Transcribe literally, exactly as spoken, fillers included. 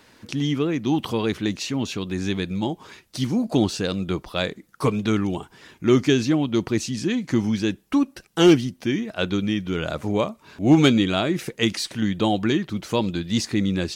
livrer d'autres réflexions sur des événements qui vous concernent de près comme de loin. L'occasion de préciser que vous êtes toutes invitées à donner de la voix. Women in Life exclut d'emblée toute forme de discrimination